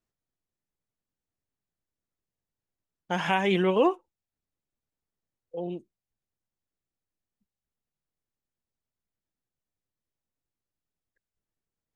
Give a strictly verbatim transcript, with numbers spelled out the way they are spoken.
Ajá, y luego, un-